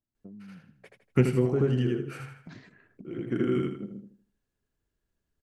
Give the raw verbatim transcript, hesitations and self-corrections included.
Je sais pas pourquoi je dis euh, que